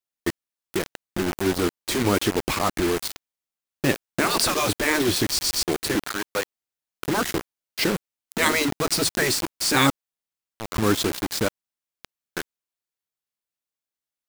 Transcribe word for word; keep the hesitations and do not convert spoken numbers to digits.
yeah, it was a, too much of a popular hit. And also those bands were successful too, like commercial. Sure. Yeah, I mean, let's just face it, sound commercial success.